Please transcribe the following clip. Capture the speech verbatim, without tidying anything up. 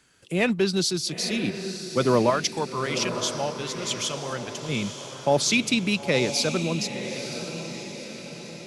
And businesses succeed, whether a large corporation, a small business, or somewhere in between. Call C T B K at seven one six.